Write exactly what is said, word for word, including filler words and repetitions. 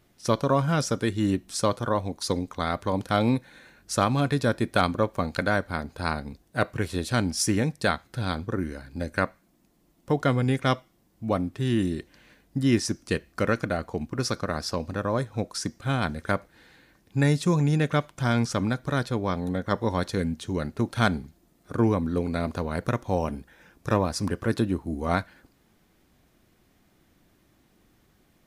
สทรห้าสัตหีบสทรหกสงขลาพร้อมทั้งสามารถที่จะติดตามรับฟังกันได้ผ่านทางแอปพลิเคชันเสียงจากทหารเรือนะครับพบกันวันนี้ครับวันที่ยี่สิบเจ็ดกรกฎาคมพุทธศักราชสองพันห้าร้อยหกสิบห้านะครับในช่วงนี้นะครับทางสำนักพระราชวังนะครับก็ขอเชิญชวนทุกท่านร่วมลงนามถวายพระพรพระบาทสมเด็จพระเจ้าอยู่หัว